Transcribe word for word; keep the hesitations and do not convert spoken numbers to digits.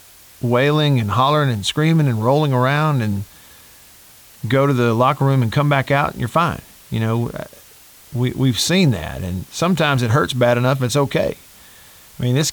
wailing and hollering and screaming and rolling around and go to the locker room and come back out and you're fine. You know, we, we've seen that. And sometimes it hurts bad enough, it's okay. I mean, this